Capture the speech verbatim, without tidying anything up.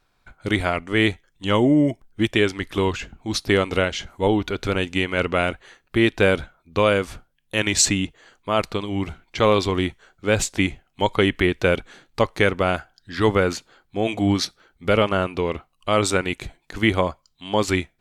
Richard V, Nyau, Vitéz Miklós, Huszti András, Vault ötvenegy Gamerbar, Péter, Daev, Enisi, Márton úr, Csalazoli, Veszti, Makai Péter, Takkerbá, Zsovez, Mongúz, Beranándor, Arzenik, Kviha, Mazi,